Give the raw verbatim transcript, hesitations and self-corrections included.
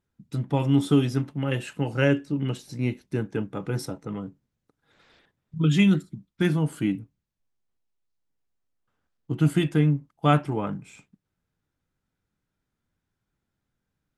Portanto, pode não ser o exemplo mais correto, mas tinha que ter tempo para pensar também. Imagina que tens um filho. O teu filho tem quatro anos.